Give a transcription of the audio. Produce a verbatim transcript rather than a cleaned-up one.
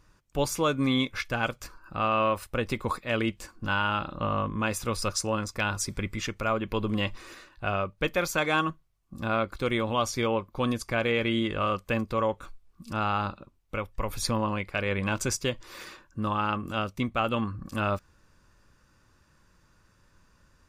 posledný štart uh, v pretekoch Elite na uh, majstrovstvách Slovenska si pripíše pravdepodobne uh, Peter Sagan, uh, ktorý ohlásil koniec kariéry uh, tento rok a uh, profesionálnej kariéry na ceste. No a uh, tým pádom uh,